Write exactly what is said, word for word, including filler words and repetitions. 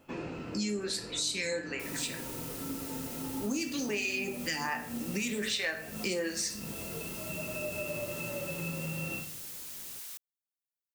use shared leadership. We believe that leadership is